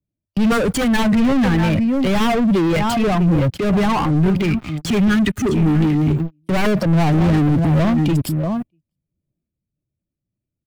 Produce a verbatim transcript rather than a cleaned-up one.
ဒီလိုအကျဉ်းသားပြုလုပ်တာနဲ့တရားဥပဒေရဲ့ထိရောက်မှုကိုပြောပြအောင်လုပ်တဲ့ခြေလှမ်းတစ်ခုအနေနဲ့ကျွန်တော်တို့သမ္မတရေးရမယ်ပြီးတော့ဒီ